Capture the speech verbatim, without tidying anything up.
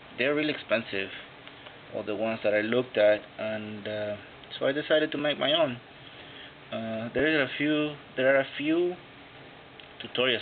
they're really expensive, all the ones that I looked at, and uh, so I decided to make my own. Uh, there are a few there are a few tutorials